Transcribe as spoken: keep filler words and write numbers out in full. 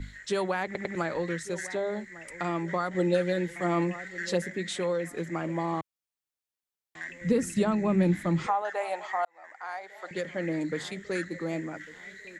Jill Wagner, my older sister. Um, Barbara Niven from Chesapeake Shores is my mom. This young woman from Holiday in Harlem, I forget her name, but she played the grandmother.